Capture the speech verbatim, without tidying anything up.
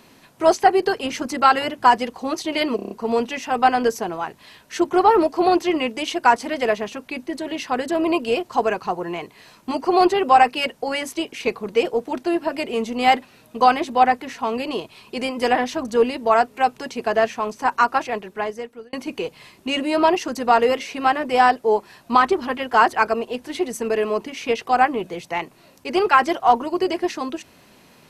প্রস্তাবিত এই সচিবালয়ের কাজের খোঁজ নিলেন মুখ্যমন্ত্রী সর্বানন্দ সোনোয়াল। শুক্রবার মুখ্যমন্ত্রীর নির্দেশে কাছাড়ে জেলাশাসক কীর্তিজলি সরেজমিনে গিয়ে খবরাখবর নেন। মুখ্যমন্ত্রীর বরাকের ওএসডি শেখর দে ও পূর্ত বিভাগের ইঞ্জিনিয়ার গণেশ বরাককে সঙ্গে নিয়ে এদিন জেলাশাসক জলি বরাতপ্রাপ্ত ঠিকাদার সংস্থা আকাশ এন্টারপ্রাইজের প্রতিনিধিকে নির্মীয়মান সচিবালয়ের সীমানা দেয়াল ও মাটি ভরাটের কাজ আগামী একত্রিশে ডিসেম্বরের মধ্যে শেষ করার নির্দেশ দেন। এদিন কাজের অগ্রগতি দেখে সন্তুষ্ট